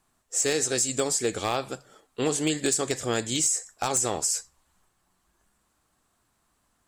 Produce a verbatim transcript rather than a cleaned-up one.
seize résidence Les Graves, onze mille deux cent quatre-vingt-dix Arzens